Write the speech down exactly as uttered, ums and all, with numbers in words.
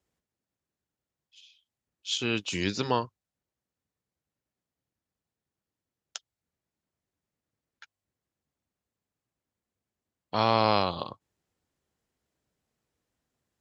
是橘子吗？啊，